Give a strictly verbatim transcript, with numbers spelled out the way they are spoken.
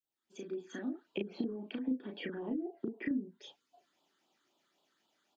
Ses dessins, et selon caricatural ou comique.